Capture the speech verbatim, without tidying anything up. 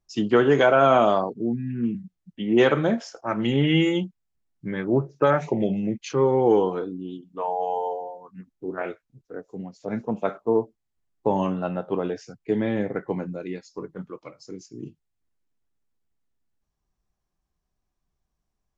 Si yo llegara un viernes, a mí me gusta como mucho el- lo natural, o sea, como estar en contacto con la naturaleza. ¿Qué me recomendarías, por ejemplo, para hacer ese día?